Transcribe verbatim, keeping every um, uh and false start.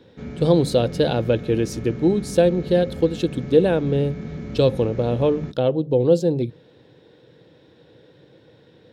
تو همون ساعت اول که رسیده بود سعی میکرد خودشو تو دل عمه جا کنه. به هر حال قرار بود با اونا زندگی